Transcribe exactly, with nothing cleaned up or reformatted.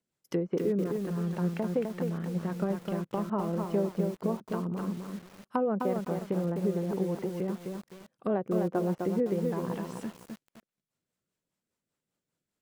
pystyisi ymmärtämään tai käsittämään, mitä kaikkea pahaa olet joutunut kohtaamaan, haluan kertoa sinulle hyviä uutisia. Olet luultavasti hyvin väärässä.